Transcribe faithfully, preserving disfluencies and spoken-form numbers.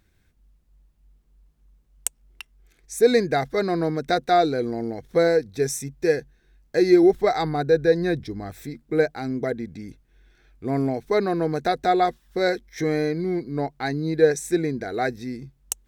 Silinda ƒe nɔnɔmetata le lɔlɔ̃ ƒe dzesi te eye woƒe amadede nye dzomafi kple aŋgbaɖiɖi. Lɔlɔ̃ ƒe nɔnɔmetata la ƒe tsyɔ̃enu nɔ anyi ɖe silinda la dzi.